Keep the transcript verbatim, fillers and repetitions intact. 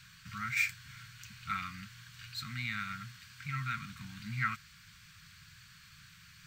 brush. Um, so let me uh, paint over that with gold. And here I'll